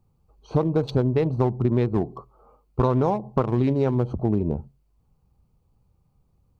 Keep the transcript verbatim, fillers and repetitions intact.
Són descendents del primer duc, però no per línia masculina.